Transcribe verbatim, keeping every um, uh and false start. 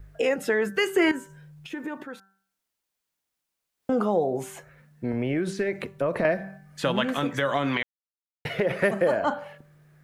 answers. This is Trivial Pursuit. Goals. Music. Okay. So like un- they're unmarried. Yeah.